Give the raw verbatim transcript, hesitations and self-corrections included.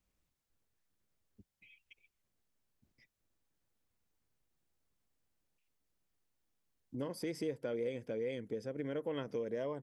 No, sí, sí, está bien, está bien. Empieza primero con la tubería de agua.